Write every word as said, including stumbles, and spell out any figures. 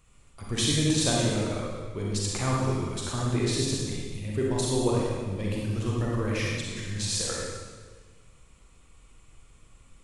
I proceeded to Santiago, where Mister Cowper has kindly assisted me in every possible way in making the little preparations which were necessary.